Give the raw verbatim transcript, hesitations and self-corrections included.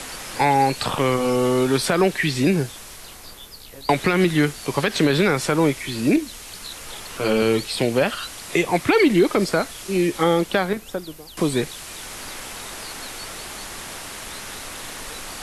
entre euh, le salon cuisine, en plein milieu. Donc en fait, j'imagine un salon et cuisine euh, qui sont ouverts, et en plein milieu comme ça, un carré de salle de bain posé.